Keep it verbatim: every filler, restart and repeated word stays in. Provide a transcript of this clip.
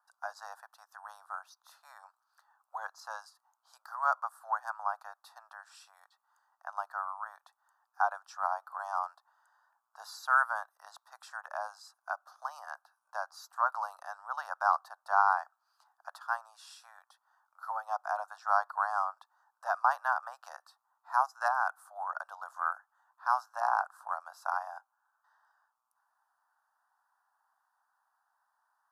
Isaiah fifty-three, verse two, where it says, "He grew up before him like a tender shoot, and like a root out of dry ground." The servant is pictured as a plant that's struggling and really about to die, a tiny shoot growing up out of the dry ground that might not make it. How's that for a deliverer? How's that for a Messiah?